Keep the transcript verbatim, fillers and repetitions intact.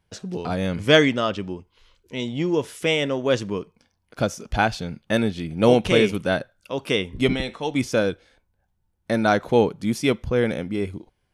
basketball. I am. Very knowledgeable. And you a fan of Westbrook. Because passion, energy. No okay. one plays with that. Okay. Your man Kobe said, and I quote, do you see a player in the N B A who